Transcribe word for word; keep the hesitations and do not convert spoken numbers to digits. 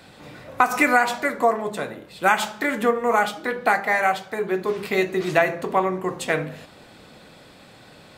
আজকে রাষ্ট্রের কর্মচারী, রাষ্ট্রের জন্য রাষ্ট্রের টাকায় রাষ্ট্রের বেতন খেয়ে তিনি দায়িত্ব পালন করছেন।